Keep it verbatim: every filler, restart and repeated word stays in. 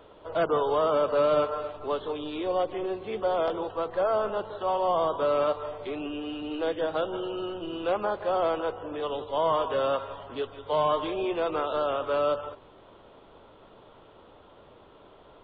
أبوابا وسيرت الجبال فكانت سرابا إن جهنم كانت مرصادا للطاغين مآبا